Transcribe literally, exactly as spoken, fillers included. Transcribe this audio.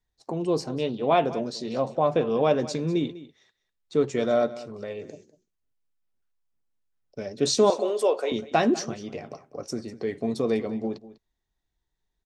工作层面以外的东西，要花费额外的精力，就觉得挺累的。对，就希望工作可以单纯一点吧，我自己对工作的一个目的。